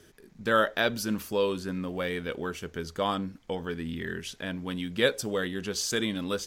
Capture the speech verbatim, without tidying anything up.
there are ebbs and flows in the way that worship has gone over the years. And when you get to where you're just sitting and listening